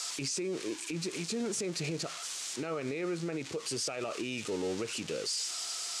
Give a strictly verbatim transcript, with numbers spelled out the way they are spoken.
he seemed he, he doesn't seem to hit nowhere near as many putts as say like Eagle or Ricky does.